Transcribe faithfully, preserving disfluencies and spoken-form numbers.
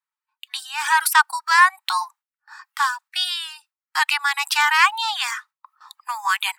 Dia harus aku bantu. Tapi bagaimana caranya ya? Noah dan